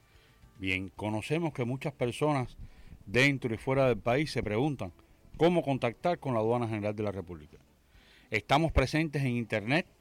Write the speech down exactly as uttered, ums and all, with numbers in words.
Bien, conocemos que muchas personas dentro y fuera del país se preguntan cómo contactar con la Aduana General de la República. Estamos presentes en internet